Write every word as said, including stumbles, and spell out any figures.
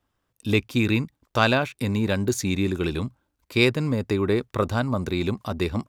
ലക്കീറിൻ, തലാഷ് എന്നീ രണ്ട് സീരിയലുകളിലും കേതൻ മേത്തയുടെ പ്രധാൻ മന്ത്രിയിലും അദ്ദേഹം